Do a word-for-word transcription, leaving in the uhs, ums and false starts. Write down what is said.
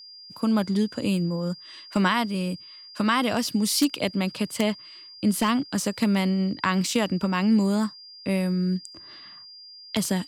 kun måtte lyde på en måde. For mig er det, for mig er det også musik, at man kan tage en sang, og så kan man arrangere den på mange måder. Øhm, altså,